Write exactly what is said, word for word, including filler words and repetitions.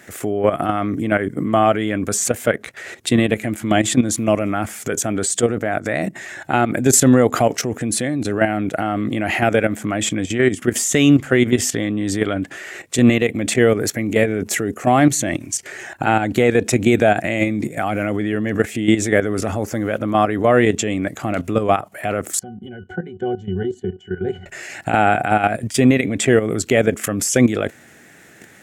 for, um, you know, Māori and Pacific genetic information. There's not enough that's understood about that. Um, there's some real cultural concerns around, um, you know, how that information is used. We've seen previously in New Zealand genetic material that's been gathered through crime scenes, uh, gathered together, and I don't know whether you remember a few years ago there was a whole thing about the Māori warrior gene that kind of blew up out of some, you know, pretty dodgy research, really. Uh, uh, genetic material that was gathered from singular